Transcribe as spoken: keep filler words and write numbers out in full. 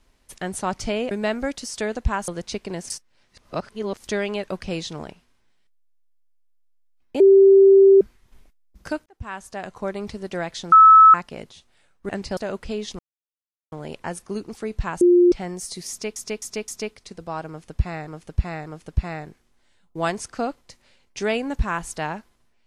and sauté. Remember to stir the pasta. The chicken is stirring it occasionally. Cook the pasta according to the directions package until occasionally, as gluten-free pasta tends to stick, stick, stick, stick to the bottom of the pan, of the pan, of the pan. Once cooked, drain the pasta,